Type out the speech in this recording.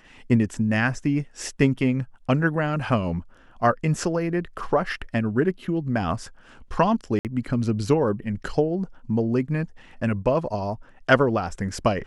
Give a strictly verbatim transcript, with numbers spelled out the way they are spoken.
In its nasty, stinking, underground home, our insulated, crushed, and ridiculed mouse promptly becomes absorbed in cold, malignant, and above all, everlasting spite.